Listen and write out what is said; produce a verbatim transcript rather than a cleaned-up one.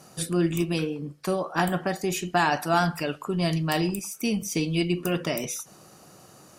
Allo svolgimento hanno partecipato anche alcuni animalisti in segno di protesta.